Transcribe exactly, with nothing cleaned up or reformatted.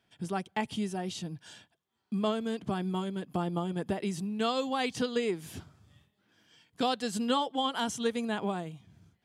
It was like accusation, moment by moment by moment. That is no way to live. God does not want us living that way.